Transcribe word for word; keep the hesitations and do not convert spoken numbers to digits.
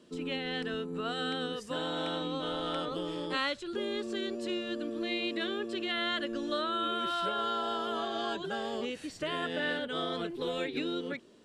To get a bubble. bubble As you listen to them play, don't you get a glow? If you step out on the floor, you'll forget.